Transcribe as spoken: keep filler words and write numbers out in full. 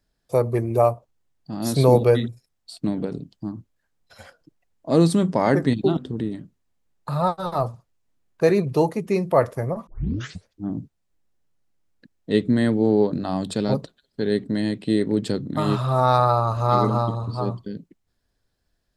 बिल्ला। हाँ स्नोबेल। स्नोबी। स्नोबेल हाँ। और उसमें पार्ट भी है ना थोड़ी। हाँ, करीब दो की तीन पार्ट थे ना। हाँ एक में वो नाव चलाता है, फिर एक में है कि वो झग हाँ ये हाँ झगड़ों की हाँ वजह हाँ। से।